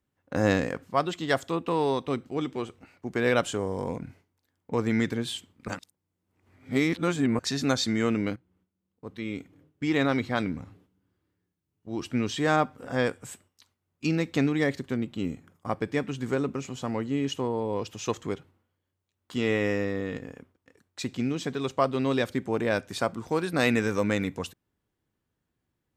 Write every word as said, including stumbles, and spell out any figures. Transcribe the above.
Ε, πάντως και γι' αυτό το, το υπόλοιπο που περιέγραψε ο, ο Δημήτρης, αξίζει να σημειώνουμε ότι πήρε ένα μηχάνημα που στην ουσία ε, είναι καινούρια αρχιτεκτονική. Απαιτεί από τους developers προσαρμογή στο, στο software. Και ξεκινούσε τέλος πάντων όλη αυτή η πορεία της Apple χωρίς να είναι δεδομένη υποστήριξη.